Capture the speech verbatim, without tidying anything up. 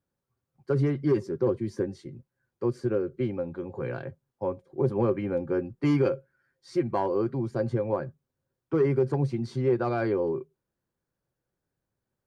这些业者都有去申请，都吃了闭门羹回来。哦，为什么会有闭门羹？第一个，信保额度三千万，对一个中型企业大概有